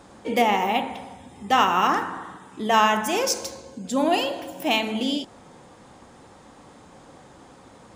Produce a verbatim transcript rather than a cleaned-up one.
that the largest joint family